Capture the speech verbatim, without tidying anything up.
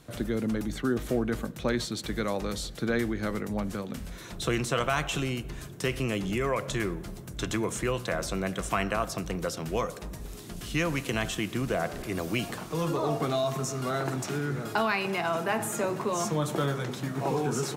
have to go to maybe three or four different places to get all this. Today, we have it in one building. So instead of actually taking a year or two to do a field test and then to find out something doesn't work, here we can actually do that in a week. I love the open office environment, too. Oh, I know. That's so cool. So much better than cubicles.